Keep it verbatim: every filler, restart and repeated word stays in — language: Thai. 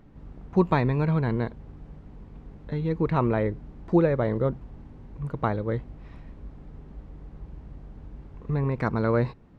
พูดไปแม่งก็เท่านั้นน่ะไอ้เหี้ยกูทำอะไรพูดอะไรไปมันก็มันก็ไปแล้วเว้ยแม่งไม่กลับมาแล้วเว้ย